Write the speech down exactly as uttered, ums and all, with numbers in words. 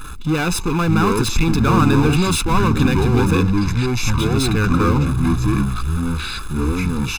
Yes, but my mouth yes, is painted on, and there's no swallow connected with it, answered the Scarecrow.